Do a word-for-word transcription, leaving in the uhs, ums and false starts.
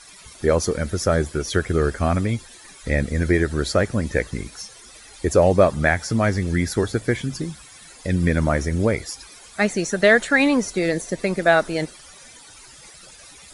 They also emphasize the circular economy and innovative recycling techniques. It's all about maximizing resource efficiency and minimizing waste. I see. So they're training students to think about the